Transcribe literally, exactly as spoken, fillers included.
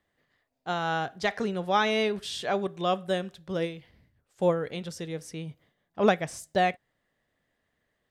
Uh, Jacqueline Ovalle, which I would love them to play for Angel City F C. I would like a stack.